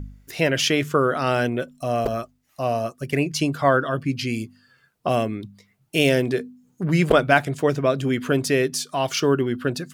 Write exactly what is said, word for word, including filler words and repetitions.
Hannah Schaefer on uh, uh, like an eighteen card R P G. Um, and we've went back and forth about, do we print it offshore? Do we print it